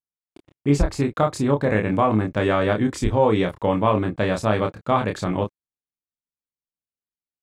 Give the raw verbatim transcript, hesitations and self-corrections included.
Lisäksi kaksi Jokereiden valmentajaa ja yksi H I F K:n valmentaja saivat kahdeksan ottelua.